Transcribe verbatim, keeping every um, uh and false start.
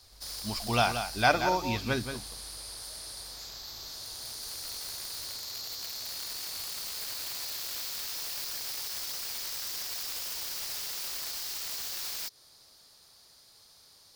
Muscular, largo y esbelto.